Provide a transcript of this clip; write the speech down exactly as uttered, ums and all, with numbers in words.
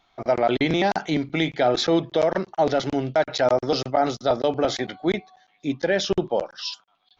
La de la línia implica al seu torn el desmuntatge de dos vans de doble circuit i tres suports.